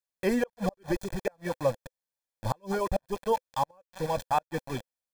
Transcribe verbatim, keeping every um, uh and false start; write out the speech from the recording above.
এইরকম ভাবে বেঁচে থেকে আমিও ক্লান্ত। ভালো হয়ে ওঠার জন্য আমার তোমার সাহায্যের প্রয়োজন।